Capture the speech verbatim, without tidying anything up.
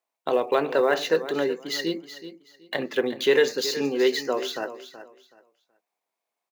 a la planta baixa d'un edifici entre mitgeres de cinc nivells d'alçat.